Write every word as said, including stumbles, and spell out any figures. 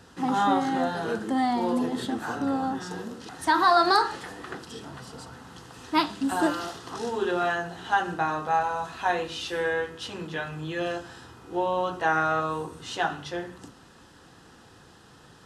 还是、哦、对，那个是喝。想好了吗？来，一次。无论汉堡包还是清蒸鱼，我都想吃。